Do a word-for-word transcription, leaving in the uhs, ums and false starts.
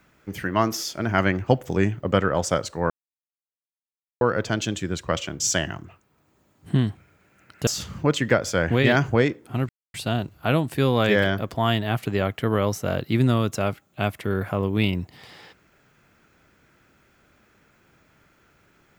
in three months and having, hopefully, a better LSAT score. Or attention to this question, Sam. Hmm. That's, What's your gut say? Wait, yeah, wait. one hundred percent. I don't feel like yeah. applying after the October LSAT, even though it's af- after Halloween.